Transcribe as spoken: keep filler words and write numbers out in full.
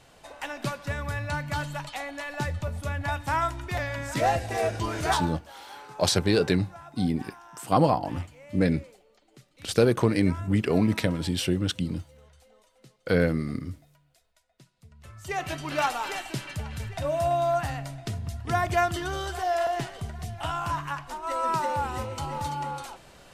Og serverede dem i en fremragende, men stadigvæk kun en read-only, kan man sige, søgemaskine. Øhm.